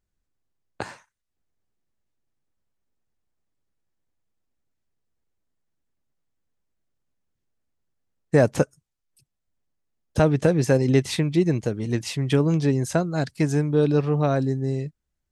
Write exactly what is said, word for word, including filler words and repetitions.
Ya ta- tabii tabii sen iletişimciydin tabii. İletişimci olunca insan herkesin böyle ruh halini